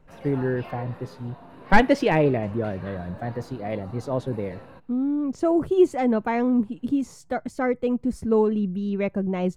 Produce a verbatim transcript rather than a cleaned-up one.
thriller, fantasy. Fantasy Island, yun, yun. Fantasy Island. He's also there. Mm, so he's ano, parang he's start, starting to slowly be recognized